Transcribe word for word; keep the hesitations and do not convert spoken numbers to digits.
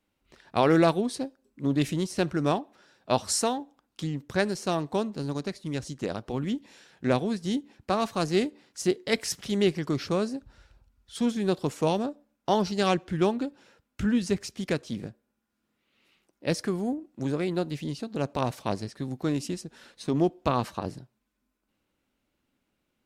Alors le Larousse nous définit simplement, alors sans qu'il prenne ça en compte dans un contexte universitaire. Pour lui, Larousse dit, paraphraser, c'est exprimer quelque chose sous une autre forme, en général plus longue, plus explicative. Est-ce que vous, vous aurez une autre définition de la paraphrase? Est-ce que vous connaissiez ce, ce mot paraphrase?